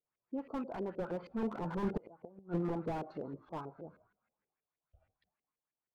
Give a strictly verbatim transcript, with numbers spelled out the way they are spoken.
Hier kommt eine Berechnung anhand der folgenden Mandate in Frage.